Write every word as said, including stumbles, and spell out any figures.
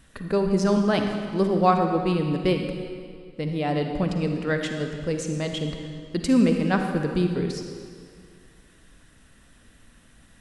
Could go his own length. Little water will be in the big. Then he added, pointing in the direction of the place he mentioned, the two make enough for the beavers.